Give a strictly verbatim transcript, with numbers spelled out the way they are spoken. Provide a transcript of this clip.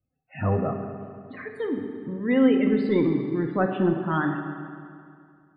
held up. That's a really interesting reflection upon